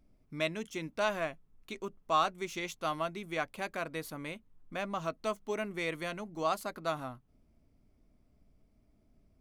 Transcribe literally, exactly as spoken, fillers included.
ਮੈਨੂੰ ਚਿੰਤਾ ਹੈ ਕਿ ਉਤਪਾਦ ਵਿਸ਼ੇਸ਼ਤਾਵਾਂ ਦੀ ਵਿਆਖਿਆ ਕਰਦੇ ਸਮੇਂ ਮੈਂ ਮਹੱਤਵਪੂਰਨ ਵੇਰਵਿਆਂ ਨੂੰ ਗੁਆ ਸਕਦਾ ਹਾਂ।